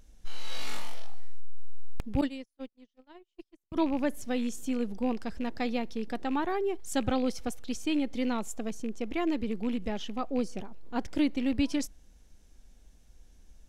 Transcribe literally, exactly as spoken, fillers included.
Более сотни желающих испробовать свои силы в гонках на каяке и катамаране собралось в воскресенье тринадцатого сентября на берегу Лебяжьего озера. Открытый любительский